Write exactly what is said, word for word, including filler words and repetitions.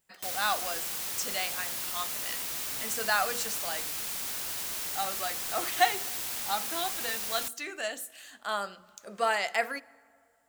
pulled out was, today I'm confident. And so that was just like, I was like, okay, I'm confident, let's do this. Um, but every